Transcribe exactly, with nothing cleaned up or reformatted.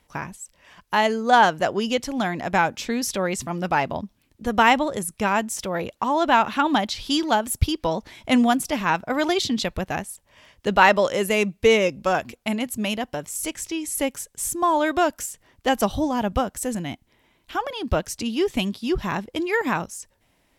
class. I love that we get to learn about true stories from the Bible. The Bible is God's story, all about how much He loves people and wants to have a relationship with us. The Bible is a big book, and it's made up of sixty-six smaller books. That's a whole lot of books, isn't it? How many books do you think you have in your house?